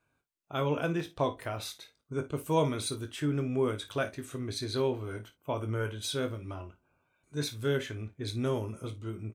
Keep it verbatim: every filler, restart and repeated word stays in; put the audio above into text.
I will end this podcast with a performance of the tune and words collected from Missus Overwood for The Murdered Servant Man. This version is known as Bruton